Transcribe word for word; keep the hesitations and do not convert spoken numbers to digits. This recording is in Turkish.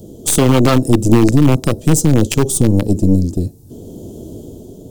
sonradan edinildiğim, hatta piyasalara çok sonra edinildi.